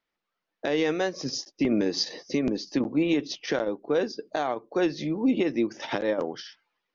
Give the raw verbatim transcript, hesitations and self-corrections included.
Ay aman tett times, times tugi ad tečč aɛekkaz, aɛekkaz yugi ad iwet ḥriruc.